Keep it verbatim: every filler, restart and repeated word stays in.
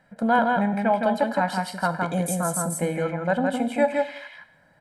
Buna, Buna mümkün olduğunca karşı çıkan bir insansın diye yorumlarım. Çünkü